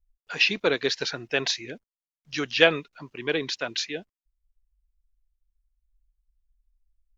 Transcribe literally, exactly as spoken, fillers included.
Així per aquesta sentència, jutjant en primera instància,